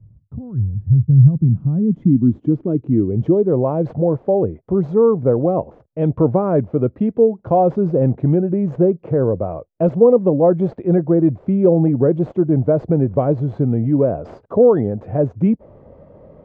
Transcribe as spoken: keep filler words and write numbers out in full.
Corient has been helping high achievers just like you enjoy their lives more fully, preserve their wealth, and provide for the people, causes, and communities they care about. As one of the largest integrated fee-only registered investment advisors in the U S, Corient has deep